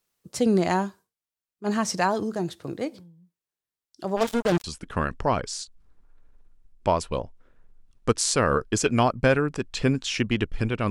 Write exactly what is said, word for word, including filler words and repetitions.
tingene er, man har sit eget udgangspunkt, ikke? Og vores udgangspunkt is the current price. Boswell. But, sir, is it not better that tenants should be dependent on